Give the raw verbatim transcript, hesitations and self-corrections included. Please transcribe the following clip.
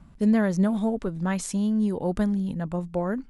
then there is no hope of my seeing you openly and above board?